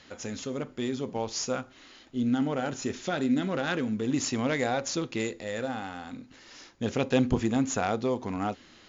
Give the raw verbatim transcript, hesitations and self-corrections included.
ragazza in sovrappeso possa innamorarsi e far innamorare un bellissimo ragazzo che era nel frattempo fidanzato con un altro.